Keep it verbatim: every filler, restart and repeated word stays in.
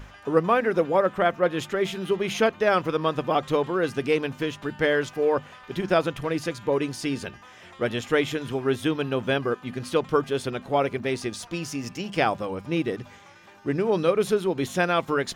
A reminder that watercraft registrations will be shut down for the month of October as the Game and Fish prepares for the two thousand twenty-six boating season. Registrations will resume in November. You can still purchase an aquatic invasive species decal, though, if needed. Renewal notices will be sent out for